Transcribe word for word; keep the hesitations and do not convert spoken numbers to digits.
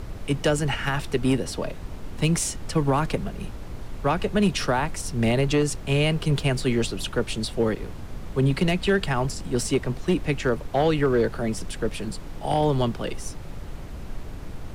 It doesn't have to be this way. Thanks to Rocket Money. Rocket Money tracks, manages, and can cancel your subscriptions for you. When you connect your accounts, you'll see a complete picture of all your recurring subscriptions all in one place.